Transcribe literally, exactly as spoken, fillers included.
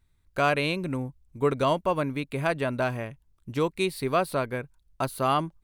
ਕਾਰੇਂਗ ਨੂੰ ਗੁੜਗਾਓਂ ਭਵਨ ਵੀ ਕਿਹਾ ਜਾਂਦਾ ਹੈ, ਜੋ ਕਿ ਸਿਵਾ ਸਾਗਰ, ਅਸਾਮ